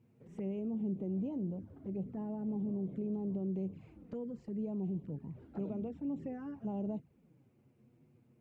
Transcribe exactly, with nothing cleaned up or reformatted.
Seguimos entendiendo de que estábamos en un clima en donde todos cedíamos un poco. Pero cuando eso no se da, la verdad es